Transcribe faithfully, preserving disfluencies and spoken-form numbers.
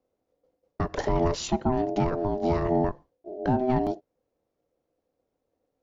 Après la Seconde Guerre mondiale, il y avait